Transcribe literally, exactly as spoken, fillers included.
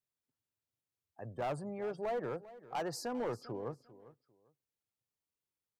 A dozen years later, I had a similar tour,